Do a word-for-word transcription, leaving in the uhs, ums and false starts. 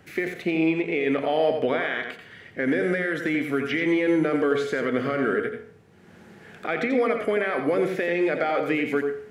fifteen in all black, and then there's the Virginian number seven hundred. I do want to point out one thing about the Virginian